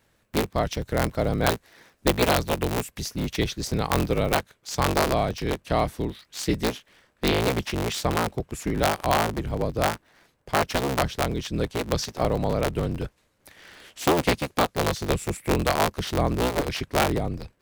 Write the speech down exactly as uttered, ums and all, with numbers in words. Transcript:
bir parça krem karamel ve biraz da domuz pisliği çeşlisini andırarak sandal ağacı, kafur, sedir ve yeni biçilmiş saman kokusuyla ağır bir havada parçanın başlangıcındaki basit aromalara döndü. Son kekik patlaması da sustuğunda alkışlandı ve ışıklar yandı.